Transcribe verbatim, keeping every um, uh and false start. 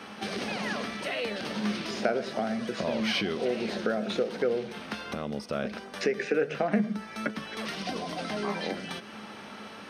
satisfying to see oh, shoot. all the sprout shots go. I almost died. Like six at a time.